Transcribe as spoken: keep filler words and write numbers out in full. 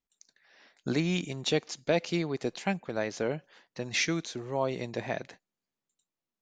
Lee injects Becky with a tranquilizer, then shoots Roy in the head.